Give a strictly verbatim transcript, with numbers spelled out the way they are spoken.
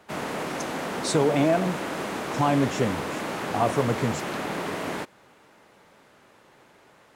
So, Ann, climate change uh, from a